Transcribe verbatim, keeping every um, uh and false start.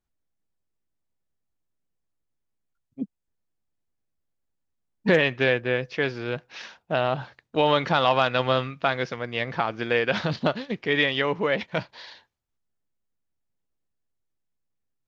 对对对，确实，呃，问问看老板能不能办个什么年卡之类的，给点优惠。